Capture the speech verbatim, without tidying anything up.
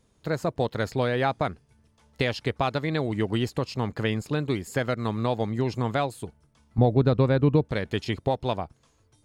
Tresa potreslo je Japan. Teške padavine u jugoistočnom Queenslandu i severnom Novom Južnom Velsu mogu da dovedu do pretećih poplava.